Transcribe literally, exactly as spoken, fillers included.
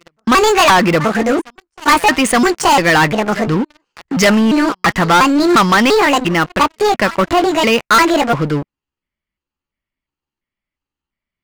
ಮನೆಗಳಾಗಿರಬಹುದು, ವಸತಿ ಸಮುಚ್ಚಯಗಳಾಗಿರಬಹುದು, ಜಮೀನು ಅಥವಾ ನಿಮ್ಮ ಮನೆಯೊಳಗಿನ ಪ್ರತ್ಯೇಕ ಕೊಠಡಿಗಳೇ ಆಗಿರಬಹುದು.